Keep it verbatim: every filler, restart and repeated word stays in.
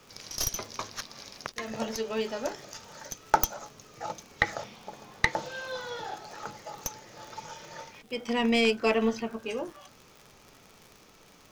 भलसे गोळीदबा एथरा में गरम मसला पकेबो